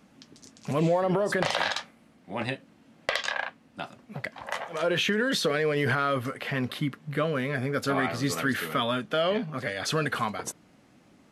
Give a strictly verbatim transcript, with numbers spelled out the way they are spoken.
One more and I'm broken. One hit. Nothing. Okay. I'm out of shooters, so anyone you have can keep going. I think that's everybody because oh, these three fell out though. Yeah. Okay, yeah, so we're into combats.